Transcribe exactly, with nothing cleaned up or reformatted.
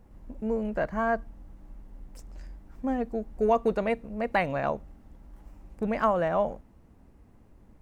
มึงแต่ถ้าไม่กูกูว่ากูจะไม่ไม่แต่งแล้วกูไม่เอาแล้ว